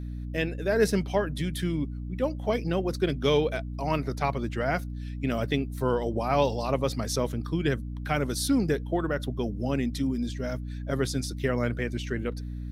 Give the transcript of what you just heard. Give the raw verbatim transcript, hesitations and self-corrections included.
And that is in part due to we don't quite know what's going to go at, on at the top of the draft. You know, I think for a while, a lot of us, myself included, have kind of assumed that quarterbacks will go one and two in this draft ever since the Carolina Panthers traded up to